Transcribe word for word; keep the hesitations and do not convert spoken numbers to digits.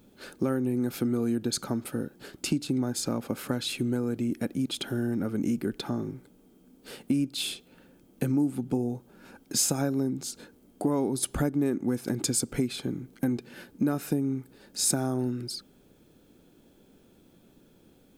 learning a familiar discomfort, teaching myself a fresh humility at each turn of an eager tongue. Each immovable silence grows pregnant with anticipation, and nothing sounds